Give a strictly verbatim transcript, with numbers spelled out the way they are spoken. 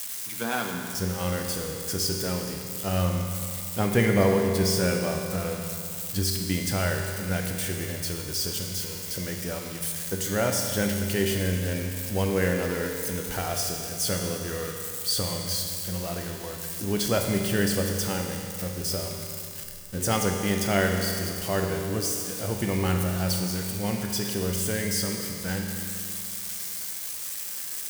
Thank you for having me. It's an honor to, to sit down with you. Um, I'm thinking about what you just said about uh, just being tired and not contributing to the decision to, to make the album. You've addressed gentrification in, in one way or another in the past in, in several of your songs and a lot of your work, which left me curious about the timing of this album. It sounds like being tired is, is a part of it. Was, I hope you don't mind if I ask, was there one particular thing, some event